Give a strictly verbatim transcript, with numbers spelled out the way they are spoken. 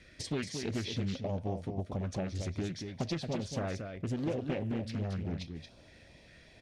This week's edition of All Football Commentators are Geeks. I just want to say there's a little bit of naughty language.